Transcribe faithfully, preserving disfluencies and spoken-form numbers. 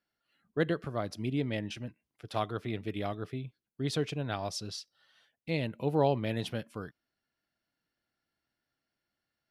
Red Dirt provides media management, photography and videography, research and analysis, and overall management for